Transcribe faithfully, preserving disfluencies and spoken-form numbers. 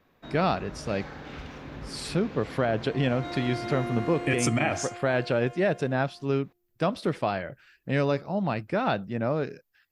God, it's like super fragile, you know, to use the term from the book. It's a mess. Fra fragile. It's, yeah, it's an absolute dumpster fire. And you're like, oh my God, you know,